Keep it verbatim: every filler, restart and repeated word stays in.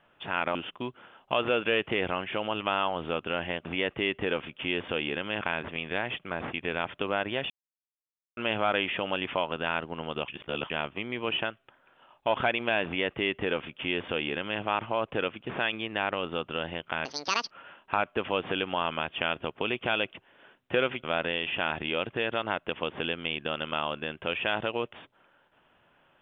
چهارمسکو، آزادراه تهران شمال و آزادراه اقلیت ترافیکی سایرم قزوین رشت مسیر رفت و برگشت محورهای شمالی فاقد هر گونه مداخله جوی می باشند. آخرین وضعیت ترافیکی سایر محورها: ترافیک سنگین در آزادراه قزوین حد فاصله محمدشهر تا پل کلک، ترافیک ور شهریار تهران حد فاصله میدان معادن تا شهر قدس،